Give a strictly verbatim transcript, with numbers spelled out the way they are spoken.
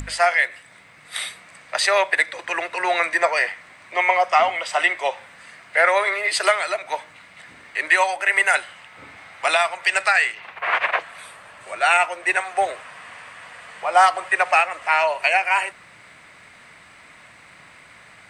sa akin. Kasi oh, pinagtutulong-tulungan din ako eh ng mga taong nasaling ko. Pero yung isa lang alam ko, hindi ako kriminal. Wala akong pinatay. Wala akong dinambong. Wala akong tinapangan tao. Kaya kahit